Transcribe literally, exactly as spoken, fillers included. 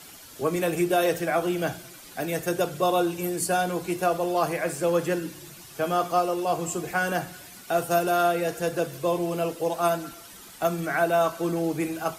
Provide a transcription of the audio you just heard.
ومن الهداية العظيمة أن يتدبر الإنسان كتاب الله عز وجل، كما قال الله سبحانه: أفلا يتدبرون القرآن أم على قلوب